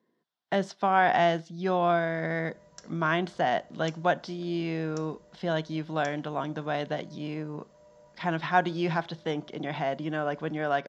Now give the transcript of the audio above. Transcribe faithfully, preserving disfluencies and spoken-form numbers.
as far as your mindset, like what do you feel like you've learned along the way that you kind of, how do you have to think in your head, you know, like when you're like,